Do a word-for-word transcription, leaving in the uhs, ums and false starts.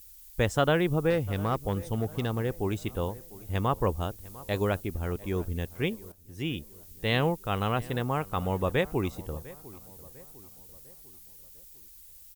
পেচাদাৰীভাৱে হেমা পঞ্চমুখী নামেৰে পৰিচিত হেমা প্ৰভাথ এগৰাকী ভাৰতীয় অভিনেত্ৰী যি তেওঁৰ কানাড়া চিনেমাৰ কামৰ বাবে পৰিচিত।